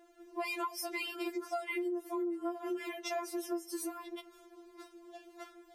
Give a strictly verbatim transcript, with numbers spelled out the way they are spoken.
Weight also being included in the formula when their chassis was designed.